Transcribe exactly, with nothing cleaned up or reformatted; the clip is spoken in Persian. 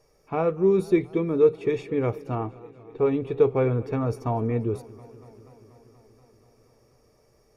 هر روز یک دو مداد کش می‌رفتم تا اینکه تا پایان ترم از تمامی دوست